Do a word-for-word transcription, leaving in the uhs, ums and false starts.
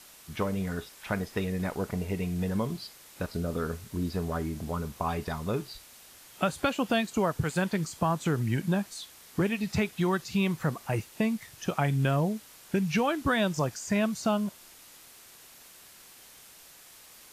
joining or trying to stay in the network and hitting minimums. That's another reason why you'd want to buy downloads. A special thanks to our presenting sponsor, Mutinex. Ready to take your team from I think to I know? Then join brands like Samsung,